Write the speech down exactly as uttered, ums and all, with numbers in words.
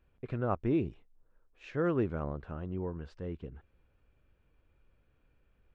It cannot be. Surely, Valentine, you are mistaken.